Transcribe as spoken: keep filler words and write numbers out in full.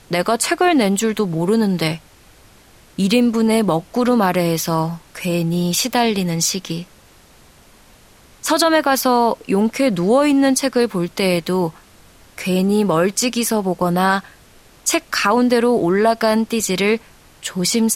내가 책을 낸 줄도 모르는데 일 인분의 먹구름 아래에서 괜히 시달리는 시기. 서점에 가서 용케 누워있는 책을 볼 때에도 괜히 멀찍이서 보거나 책 가운데로 올라간 띠지를 조심스레